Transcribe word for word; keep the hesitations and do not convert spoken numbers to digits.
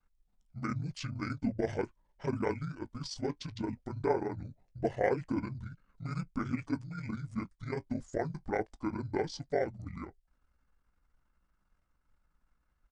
ਮੈਨੂੰ ਚੇਨਈ ਤੋਂ ਬਾਹਰ ਹਰਿਆਲੀ ਅਤੇ ਸਵੱਛ ਜਲ ਭੰਡਾਰਾਂ ਨੂੰ ਬਹਾਲ ਕਰਨ ਦੀ ਮੇਰੀ ਪਹਿਲਕਦਮੀ ਲਈ ਵਿਅਕਤੀਆਂ ਤੋਂ ਫੰਡ ਪ੍ਰਾਪਤ ਕਰਨ ਦਾ ਸੁਭਾਗ ਮਿਲਿਆ।